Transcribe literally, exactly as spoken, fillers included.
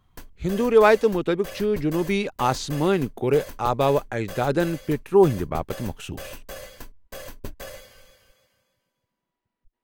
ہندو رٮ۪وایتہٕ مُطٲبِق چھُ جنوبی آسمٲنۍ کُرٕ آباء و اجدادَن پِٹرو ہٕنٛدِ باپتھ مخصوٗص۔